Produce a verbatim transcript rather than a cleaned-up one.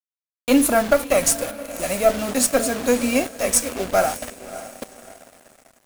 In front of text, यानी कि आप नोटिस कर सकते हो कि ये टेक्स्ट के ऊपर आ रहा है।